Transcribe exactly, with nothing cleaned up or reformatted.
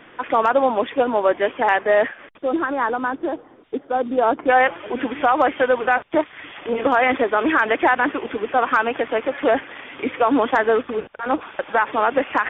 وقت آمده با مشکل مواجه کرده، چون همین الان من تو ایستگاه بیاتی اتوبوس‌ها وایساده بودم که نیروهای انتظامی حمله کردن تو اتوبوس‌ها و همه کسایی که تو ایستگاه منتظر اتوبوس بودن و رفت آمد به سختی